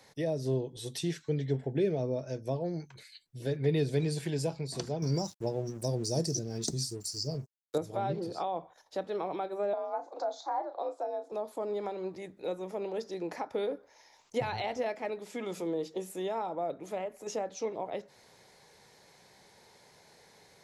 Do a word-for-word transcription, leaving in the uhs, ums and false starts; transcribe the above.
Ja, so, so tiefgründige Probleme, aber äh, warum, wenn, wenn ihr, wenn ihr so viele Sachen zusammen macht, warum, warum seid ihr denn eigentlich nicht so zusammen? Das Woran frage ich liegt mich es? auch. Ich habe dem auch immer gesagt, aber was unterscheidet uns denn jetzt noch von jemandem, die, also von einem richtigen Couple? Ja, er hätte ja keine Gefühle für mich. Ich so, ja, aber du verhältst dich halt schon auch echt